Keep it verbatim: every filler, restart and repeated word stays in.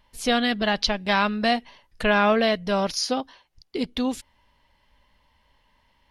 Braccia-gambe, crawl e dorso e tuffi